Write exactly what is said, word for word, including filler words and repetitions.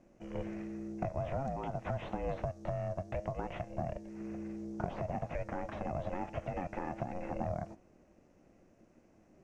It was really one of the first things that, uh, that people mentioned. Uh, of course, they'd had a few drinks and it was an after-dinner kind of thing, and they were